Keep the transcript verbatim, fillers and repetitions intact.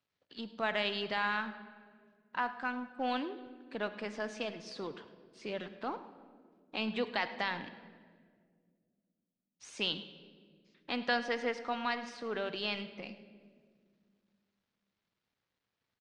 Y para ir a, a Cancún, creo que es hacia el sur, ¿cierto? En Yucatán, sí. Entonces es como al suroriente.